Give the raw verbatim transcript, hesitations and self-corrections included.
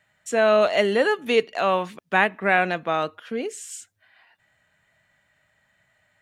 So, a little bit of background about Chris.